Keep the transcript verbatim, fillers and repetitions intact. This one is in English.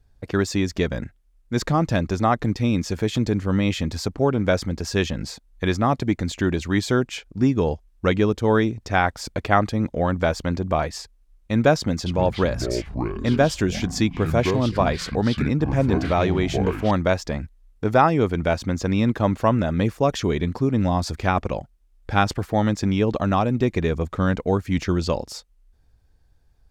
Accuracy is given. This content does not contain sufficient information to support investment decisions. It is not to be construed as research, legal, regulatory, tax, accounting, or investment advice. Investments involve risks. Investors should seek professional advice or make an independent evaluation before investing. The value of investments and the income from them may fluctuate, including loss of capital. Past performance and yield are not indicative of current or future results.